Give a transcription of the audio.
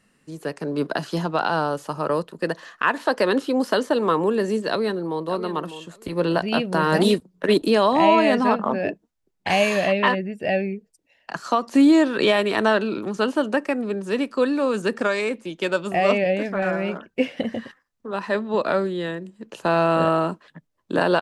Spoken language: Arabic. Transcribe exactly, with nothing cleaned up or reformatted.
لذيذة، كان بيبقى فيها بقى سهرات وكده. عارفة كمان في مسلسل معمول لذيذ قوي عن الموضوع ده، معرفش شفتيه ولا لأ، ريفو بتاع صح. ريف ري... يا يا ايوه نهار شفت. أبيض. ايوه ايوه لذيذ قوي. خطير يعني. انا المسلسل ده كان بالنسبه لي كله ذكرياتي كده ايوه بالظبط. ايوه ف فاهمك. بحبه قوي يعني. ف لا لا